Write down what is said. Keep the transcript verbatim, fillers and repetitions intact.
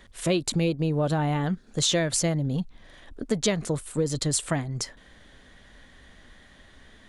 Fate made me what I am, the sheriff's enemy, but the gentle visitor's friend.